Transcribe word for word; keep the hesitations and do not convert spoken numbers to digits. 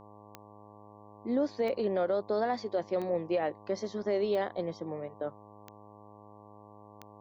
Luce ignoró toda la situación mundial que se sucedía en ese momento.